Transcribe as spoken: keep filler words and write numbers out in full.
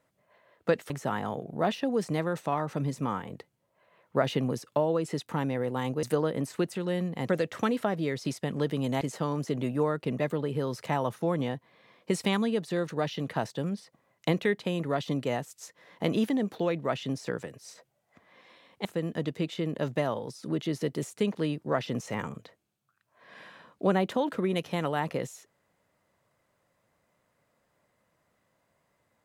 But for exile, Russia was never far from his mind. Russian was always his primary language, villa in Switzerland, and for the twenty-five years he spent living in his homes in New York and Beverly Hills, California, his family observed Russian customs, entertained Russian guests, and even employed Russian servants. Often a depiction of bells, which is a distinctly Russian sound. When I told Karina Kanellakis